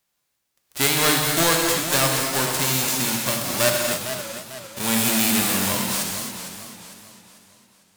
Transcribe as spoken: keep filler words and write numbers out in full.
January fourth, two thousand fourteen, C M Punk left him when he needed him most.